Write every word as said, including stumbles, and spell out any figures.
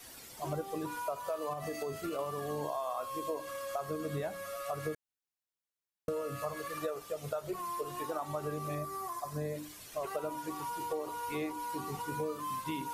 हमारे पुलिस तत्काल वहाँ पे पहुँची और वो आदमी को काबू में लिया और जो तो इन्फॉर्मेशन दिया उसके मुताबिक पुलिस स्टेशन अम्बाझरी में हमने कलम three sixty four A to sixty four G